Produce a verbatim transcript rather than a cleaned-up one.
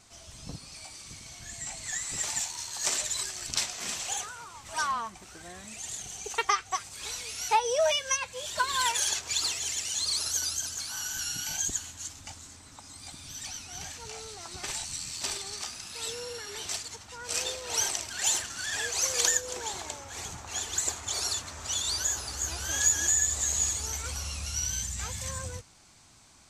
Hey, you hit Matthew's car.